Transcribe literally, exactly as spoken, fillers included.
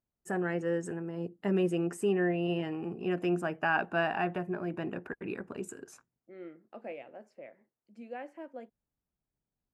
sunrises and ama- amazing scenery and, you know, things like that. But I've definitely been to prettier places. Mm, okay, yeah, that's fair. Do you guys have like